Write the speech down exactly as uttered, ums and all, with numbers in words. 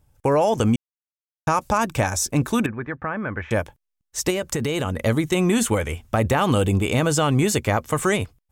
For all the top podcasts included with your Prime membership. Stay up to date on everything newsworthy by downloading the Amazon Music app for free